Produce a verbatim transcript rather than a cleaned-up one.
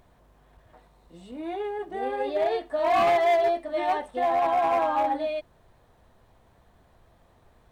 Жидеє кай квятяли.